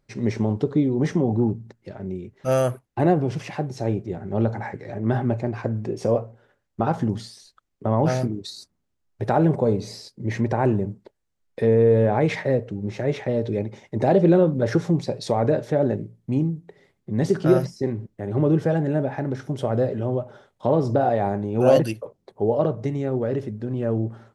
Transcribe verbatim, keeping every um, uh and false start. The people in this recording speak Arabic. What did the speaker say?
مش منطقي ومش موجود يعني. اه. انا ما بشوفش حد سعيد، يعني اقول لك على حاجه، يعني مهما كان حد، سواء معاه فلوس ما معهوش اه. فلوس، متعلم كويس مش متعلم، آه عايش حياته مش عايش حياته، يعني انت عارف اللي انا بشوفهم س- سعداء فعلا مين؟ الناس الكبيره في اه. السن، يعني هم دول فعلا اللي انا احيانا بشوفهم سعداء، اللي هو خلاص بقى، يعني هو عرف، راضي. هو قرا الدنيا وعرف الدنيا